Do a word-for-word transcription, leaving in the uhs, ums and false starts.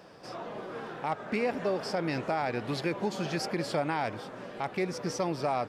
A perda orçamentária dos recursos discricionários, aqueles que são usados